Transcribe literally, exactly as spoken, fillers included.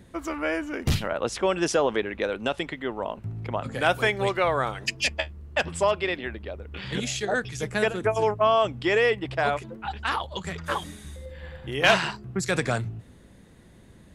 That's amazing. All right, let's go into this elevator together. Nothing could go wrong. Come on. Okay, Nothing wait, wait. will go wrong. Let's all get in here together. Are you sure? Because I kind of go wrong. Get in, you cow. Okay. Ow. Okay. Ow. Yeah. Who's got the gun?